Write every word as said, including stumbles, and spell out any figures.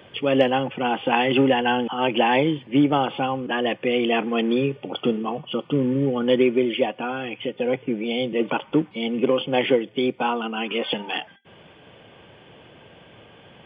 soit la langue française ou la langue anglaise, vivent ensemble dans la paix et l'harmonie pour tout le monde. Surtout nous, on a des villégiateurs, et cetera, qui viennent de partout. Et une grosse majorité parle en anglais seulement.